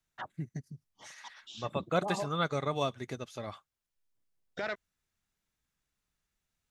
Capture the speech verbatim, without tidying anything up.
ما لا فكرتش ان هو انا اجربه قبل كده بصراحة. جرب.